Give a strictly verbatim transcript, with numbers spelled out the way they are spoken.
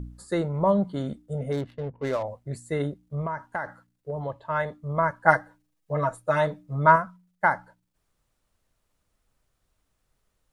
say monkey in Haitian Creole. You say macaque. One more time, macaque. One last time, macaque.